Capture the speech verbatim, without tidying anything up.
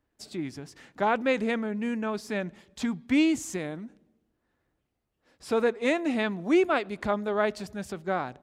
Jesus. God made him who knew no sin to be sin, so that in him we might become the righteousness of God.